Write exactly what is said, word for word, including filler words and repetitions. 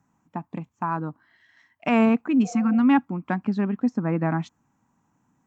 apprezzato. E quindi secondo me appunto anche solo per questo merita una